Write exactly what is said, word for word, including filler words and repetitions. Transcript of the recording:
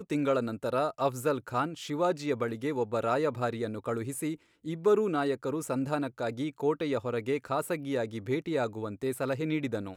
ತಿಂಗಳ ನಂತರ, ಅಫ್ಜಲ್ ಖಾನ್ ಶಿವಾಜಿಯ ಬಳಿಗೆ ಒಬ್ಬ ರಾಯಭಾರಿಯನ್ನು ಕಳುಹಿಸಿ, ಇಬ್ಬರೂ ನಾಯಕರು ಸಂಧಾನಕ್ಕಾಗಿ ಕೋಟೆಯ ಹೊರಗೆ ಖಾಸಗಿಯಾಗಿ ಭೇಟಿಯಾಗುವಂತೆ ಸಲಹೆ ನೀಡಿದನು.